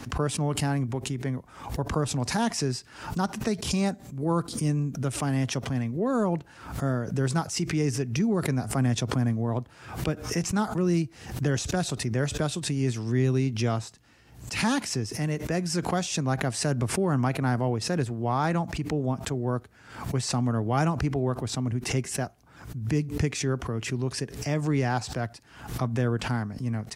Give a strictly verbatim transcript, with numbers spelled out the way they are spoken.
personal accounting, bookkeeping, or personal taxes. Not that they can't work in the financial planning world, or there's not C P As that do work in that financial planning world, but it's not really their specialty. Their specialty is really just taxes. And it begs the question, like I've said before, and Mike and I have always said, is why don't people want to work with someone, or why don't people work with someone who takes that big picture approach, who looks at every aspect of their retirement? You know,